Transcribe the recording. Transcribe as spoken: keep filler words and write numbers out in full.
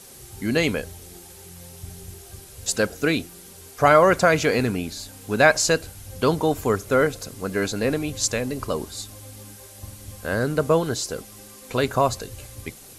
You name it. Step three. Prioritize your enemies. With that said, don't go for a thirst when there is an enemy standing close. And a bonus tip. Play caustic.